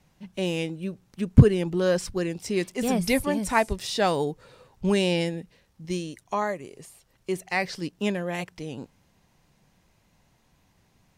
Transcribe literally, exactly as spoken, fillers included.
and you you put in blood, sweat, and tears. It's yes, a different yes. type of show when the artist is actually interacting